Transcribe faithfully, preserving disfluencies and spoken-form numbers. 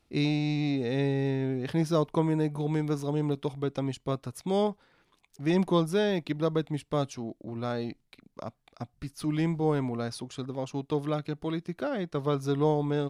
היא אה, הכניסה עוד כל מיני גורמים וזרמים לתוך בית המשפט עצמו, ועם כל זה היא קיבלה בית משפט שהוא אולי, הפיצולים בו הם אולי סוג של דבר שהוא טוב לה כפוליטיקאית, אבל זה לא אומר